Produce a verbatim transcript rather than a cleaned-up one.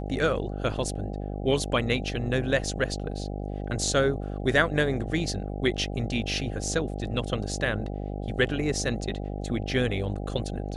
The Earl, her husband, was by nature no less restless, and so, without knowing the reason, which indeed she herself did not understand, he readily assented to a journey on the continent.